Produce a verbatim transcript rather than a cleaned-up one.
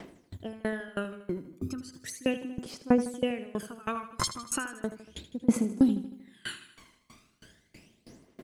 Uh, temos que perceber como é que isto vai ser, eu vou falar algo responsável. Eu pensei, bem,